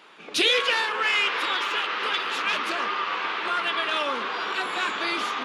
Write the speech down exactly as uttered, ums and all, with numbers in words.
T J Reid to a shot by Trenter. Mbappe